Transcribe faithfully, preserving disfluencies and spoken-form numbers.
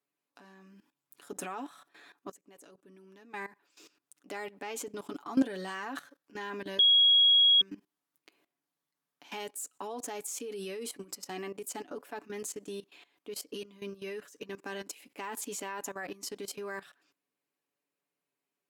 um, gedrag, wat ik net ook benoemde. Maar daarbij zit nog een andere laag, namelijk um, het altijd serieus moeten zijn. En dit zijn ook vaak mensen die dus in hun jeugd in een parentificatie zaten, waarin ze dus heel erg